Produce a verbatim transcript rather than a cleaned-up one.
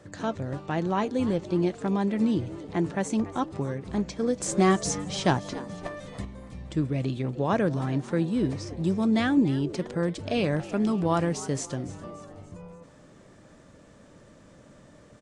Cover by lightly lifting it from underneath and pressing upward until it snaps shut. To ready your water line for use, you will now need to purge air from the water system.